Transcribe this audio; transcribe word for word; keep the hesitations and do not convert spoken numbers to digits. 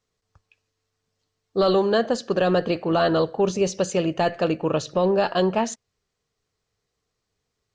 L'alumnat es podrà matricular en el curs i especialitat que li corresponga en cas